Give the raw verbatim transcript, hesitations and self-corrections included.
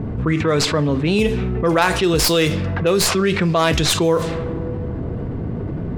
free throws from LaVine. Miraculously, those three combined to score